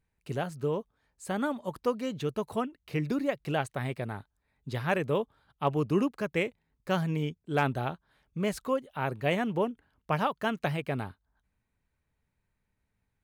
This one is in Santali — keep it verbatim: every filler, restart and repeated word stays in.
ᱠᱞᱟᱥ ᱫᱚ ᱥᱟᱱᱟᱢ ᱚᱠᱛᱚ ᱜᱮ ᱡᱚᱛᱚ ᱠᱷᱚᱱ ᱠᱷᱤᱞᱰᱩ ᱨᱮᱭᱟᱜ ᱠᱞᱟᱥ ᱛᱟᱦᱮᱸ ᱠᱟᱱᱟ ᱡᱟᱦᱟᱸ ᱨᱮᱫᱚ ᱟᱵᱩ ᱫᱩᱲᱩᱵ ᱠᱟᱛᱮ ᱠᱟᱹᱦᱱᱤ, ᱞᱟᱸᱫᱟ, ᱢᱮᱥᱠᱚᱡ ᱟᱨ ᱜᱟᱭᱟᱱ ᱵᱚᱱ ᱯᱟᱲᱦᱟᱜ ᱠᱟᱱ ᱛᱟᱦᱮᱸ ᱠᱟᱱᱟ ᱾